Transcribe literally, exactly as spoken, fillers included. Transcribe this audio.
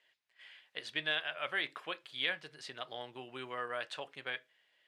It's been a, a very quick year, didn't seem that long ago. We were uh, talking about